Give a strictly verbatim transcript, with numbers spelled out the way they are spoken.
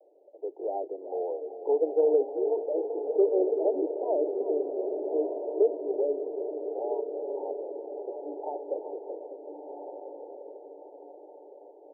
the Dragon Lord. Gorgonzola, you, and every time you make your way to the long path, you have that difference.